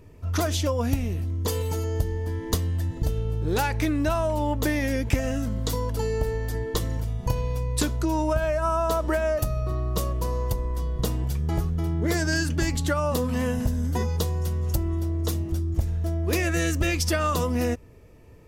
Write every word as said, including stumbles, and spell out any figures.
Crush your head like an old beer can. Took away our bread with his big strong hand. With his big strong hand.